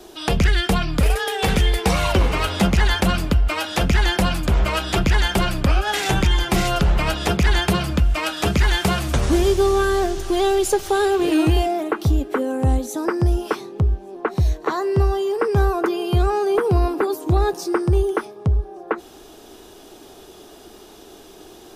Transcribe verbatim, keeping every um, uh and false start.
We go wild, we're in safari. Yeah, keep your eyes on me. I know you know the only one who's watching me.